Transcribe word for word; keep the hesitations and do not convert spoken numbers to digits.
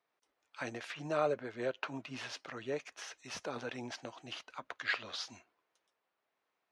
Eine finale Bewertung dieses Projekts ist allerdings noch nicht abgeschlossen.